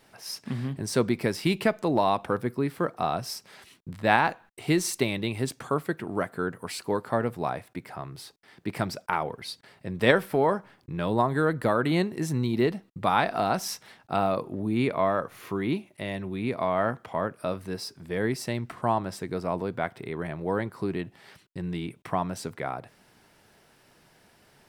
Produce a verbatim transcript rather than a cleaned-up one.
us. Mm-hmm. And so because he kept the law perfectly for us, that his standing, his perfect record or scorecard of life becomes becomes ours. And therefore, no longer a guardian is needed by us. Uh, we are free, and we are part of this very same promise that goes all the way back to Abraham. We're included in the promise of God.